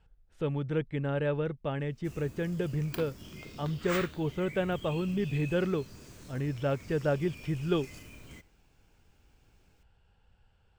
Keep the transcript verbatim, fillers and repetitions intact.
समुद्रकिनाऱ्यावर पाण्याची प्रचंड भिंत आमच्यावर कोसळताना पाहून मी भेदरलो आणि जागच्या जागीच थिजलो.